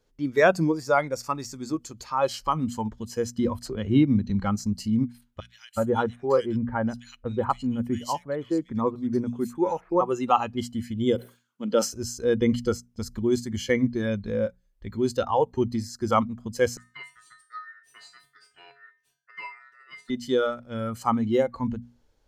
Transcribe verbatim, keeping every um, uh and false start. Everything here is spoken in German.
Die Werte, muss ich sagen, das fand ich sowieso total spannend vom Prozess, die auch zu erheben mit dem ganzen Team, weil wir halt vorher eben keine, also wir hatten natürlich auch welche, genauso wie wir eine Kultur auch vor, aber sie war halt nicht definiert. Und das ist, äh, denke ich, das, das größte Geschenk, der, der, der größte Output dieses gesamten Prozesses. Steht hier äh, familiär kompetent.